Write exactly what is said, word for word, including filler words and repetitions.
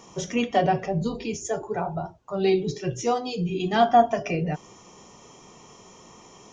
Scritta da Kazuki Sakuraba con le illustrazioni di Hinata Takeda.